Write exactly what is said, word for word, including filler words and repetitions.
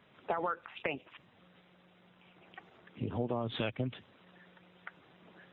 That works. Thanks. Okay, hold on a second.